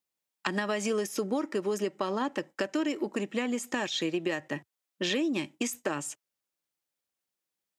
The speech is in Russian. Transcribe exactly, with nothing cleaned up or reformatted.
Она возилась с уборкой возле палаток, которые укрепляли старшие ребята — Женя и Стас.